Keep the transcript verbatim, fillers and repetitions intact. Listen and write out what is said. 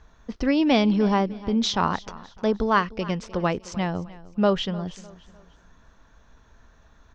The three men who had been shot lay black against the white snow, motionless.